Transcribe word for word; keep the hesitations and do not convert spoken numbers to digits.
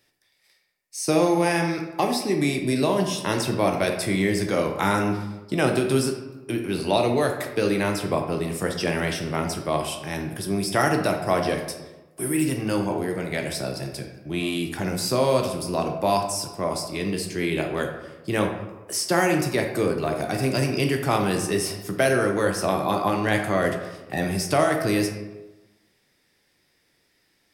So um, obviously we we launched AnswerBot about two years ago, and you know there, there was it was a lot of work building AnswerBot, building the first generation of AnswerBot, and um, because when we started that project, we really didn't know what we were going to get ourselves into. We kind of saw that there was a lot of bots across the industry that were, you know, starting to get good. Like I think I think Intercom is is for better or worse on on, on record, and um, historically is